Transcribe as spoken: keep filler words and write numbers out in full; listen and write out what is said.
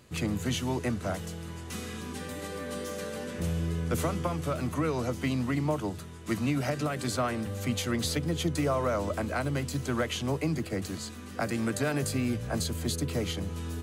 Visual impact. The front bumper and grille have been remodeled with new headlight design featuring signature D R L and animated directional indicators, adding modernity and sophistication.